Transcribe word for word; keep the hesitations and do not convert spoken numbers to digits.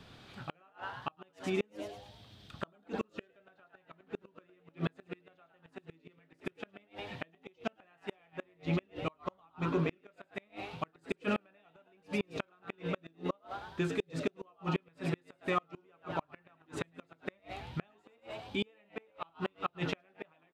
अगर आप अपना एक्सपीरियंस कमेंट के थ्रू शेयर करना चाहते हैं, कमेंट के थ्रू करिए, मुझे मैसेज भेजना चाहते हैं मैसेज भेजिए। मैं डिस्क्रिप्शन में educational Panacea at the rate ji mail dot com आप मेरे को मेल कर सकते हैं, और डिस्क्रिप्शन में मैंने अदर लिंक्स भी इंस्टाग्राम के लिंक में दे दूंगा जिसके जिसके थ्रू आप मुझे मैसेज भेज सकते हैं, और जो भी आपका कंटेंट है आप मुझे सेंड कर सकते हैं। मैं उसे ईयर एंड पे आपने अपने चैनल